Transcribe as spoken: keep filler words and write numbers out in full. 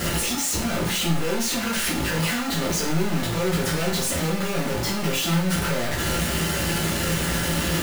As he spoke, she rose to her feet, her countenance illumined both with righteous anger and the tender shine of prayer.